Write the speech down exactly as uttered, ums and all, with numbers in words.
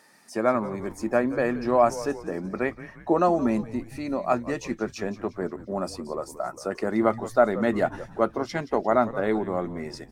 Inizierà l'università in Belgio a settembre con aumenti fino al dieci per cento per una singola stanza, che arriva a costare in media quattrocentoquaranta euro al mese.